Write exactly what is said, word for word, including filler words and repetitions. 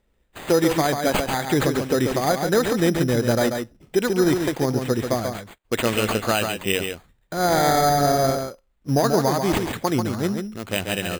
thirty-five best actors under thirty-five, and there were some names in there that I didn't really think were under thirty-five. Which ones are surprising to you? Uh, Margot Robbie is like twenty-nine. Okay, I didn't know